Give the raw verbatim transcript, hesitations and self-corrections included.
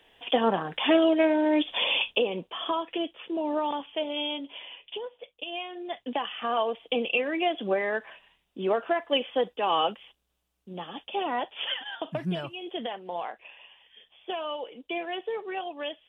out on counters, in pockets more often, just in the house, in areas where you are correctly said dogs, not cats, are no. getting into them more. So there is a real risk